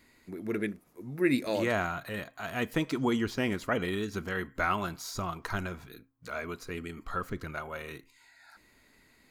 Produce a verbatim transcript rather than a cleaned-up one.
It would have been really odd. Yeah, I think what you're saying is right. It is a very balanced song, kind of, I would say, even perfect in that way.